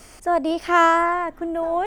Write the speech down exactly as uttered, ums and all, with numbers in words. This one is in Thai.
สวัสดีค่ะคุณนุช